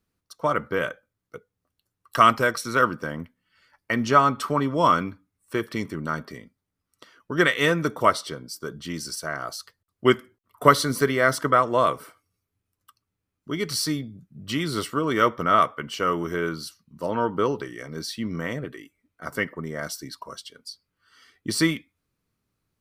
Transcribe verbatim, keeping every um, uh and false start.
It's quite a bit, but context is everything. And John twenty-one, fifteen through nineteen. We're going to end the questions that Jesus asked with questions that he asked about love. We get to see Jesus really open up and show his vulnerability and his humanity, I think, when he asks these questions. You see,